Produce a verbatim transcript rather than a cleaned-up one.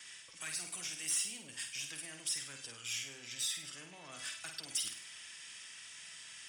Par exemple, quand je dessine, je deviens un observateur. Je, je suis vraiment euh, attentif.